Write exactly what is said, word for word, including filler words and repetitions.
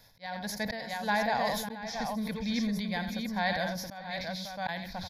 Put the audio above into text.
Ja, und das Wetter ist leider auch so beschissen geblieben die ganze Zeit. Also es war wirklich einfach